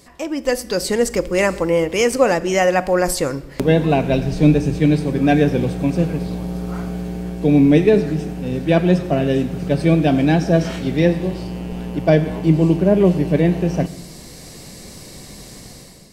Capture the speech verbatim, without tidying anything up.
Evitar situaciones que pudieran poner en riesgo la vida de la población. Ver la realización de sesiones ordinarias de los consejos como medidas eh, viables para la identificación de amenazas y riesgos y para involucrar los diferentes actores.